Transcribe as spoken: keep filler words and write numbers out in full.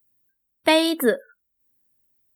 杯子